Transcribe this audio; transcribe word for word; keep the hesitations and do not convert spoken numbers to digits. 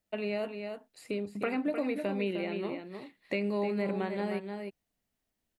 En realidad, sí. Por ejemplo, con mi familia, ¿no? Tengo una hermana de